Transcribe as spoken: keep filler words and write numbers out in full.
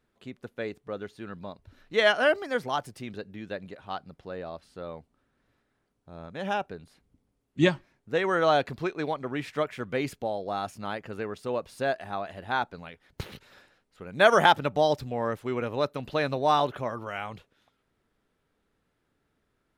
Keep the faith, brother. Sooner bump. Yeah, I mean, there's lots of teams that do that and get hot in the playoffs, so um, it happens. Yeah. They were uh, completely wanting to restructure baseball last night because they were so upset how it had happened. Like, pfft, this would have never happened to Baltimore if we would have let them play in the wild card round.